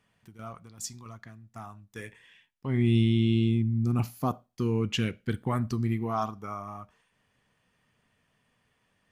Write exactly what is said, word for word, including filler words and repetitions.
della, della singola cantante. Poi non ha fatto, cioè, per quanto mi riguarda,